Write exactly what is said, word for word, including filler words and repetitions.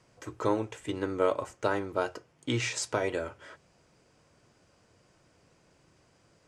to count the number of times that each spider